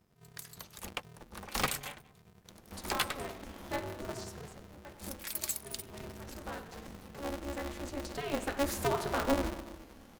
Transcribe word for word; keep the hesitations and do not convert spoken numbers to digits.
Today is that they've thought about all